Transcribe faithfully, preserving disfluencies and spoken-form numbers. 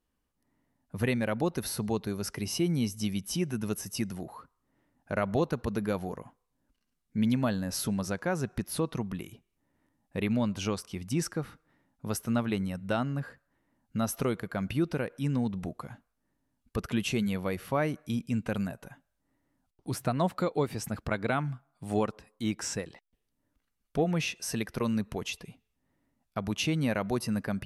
Время работы в субботу и воскресенье с девяти до двадцати двух. Работа по договору. Минимальная сумма заказа пятьсот рублей. Ремонт жестких дисков, восстановление данных, настройка компьютера и ноутбука, подключение Wi-Fi и интернета, установка офисных программ Word и Excel, помощь с электронной почтой, обучение работе на компьютере.